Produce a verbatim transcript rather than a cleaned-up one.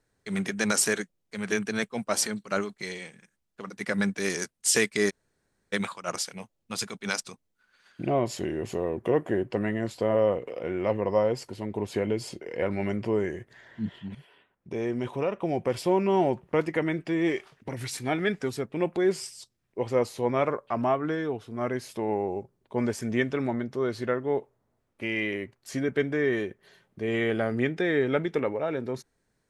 que me intenten hacer, que me intenten tener compasión por algo que, que prácticamente sé que debe mejorarse, ¿no? No sé qué opinas tú. No, sí, o sea, creo que también está eh, las verdades que son cruciales eh, al momento de, Ujú. de mejorar como persona o prácticamente profesionalmente. O sea, tú no puedes, o sea, sonar amable o sonar esto condescendiente al momento de decir algo que sí depende del ambiente, el ámbito laboral. Entonces,